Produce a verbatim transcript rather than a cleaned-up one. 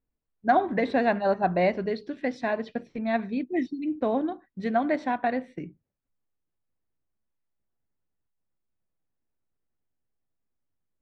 Não deixo as janelas abertas, eu deixo tudo fechado. Tipo assim, minha vida gira em torno de não deixar aparecer.